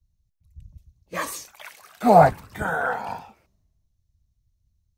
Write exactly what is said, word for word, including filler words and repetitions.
Yes! Good girl!